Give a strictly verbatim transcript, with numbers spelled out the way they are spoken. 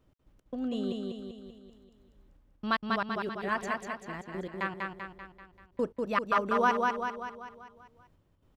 พรุ่งนี้มันวันหยุดราชการหรือดังหยุดยาวด้วย